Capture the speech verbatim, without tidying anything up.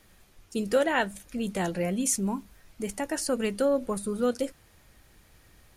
Pintora adscrita al realismo, destaca sobre todo por sus dotes